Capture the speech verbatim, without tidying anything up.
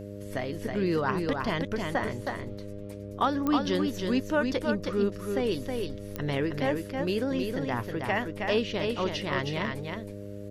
Sales grew up ten percent. All regions report improved sales. Americas, Middle East and Africa, Asia and Oceania,